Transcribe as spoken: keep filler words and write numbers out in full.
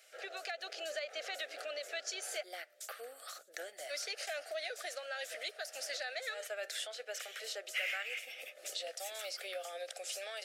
Le plus beau cadeau qui nous a été fait depuis qu'on est petit, c'est la cour d'honneur. J'ai aussi écrit un courrier au président de la République parce qu'on sait jamais. Hein. Ça va tout changer parce qu'en plus j'habite à Paris. J'attends, est-ce qu'il y aura un autre confinement ?